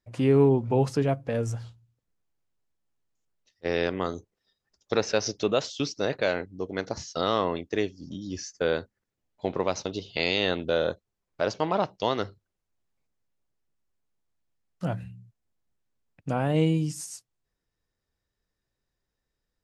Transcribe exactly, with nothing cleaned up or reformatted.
que o bolso já pesa. É, mano, o processo todo assusta, né, cara? Documentação, entrevista, comprovação de renda. Parece uma maratona. Ah, mas